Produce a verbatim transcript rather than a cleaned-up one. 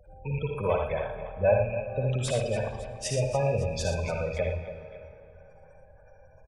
untuk keluarga, dan tentu saja siapa yang bisa mengabaikan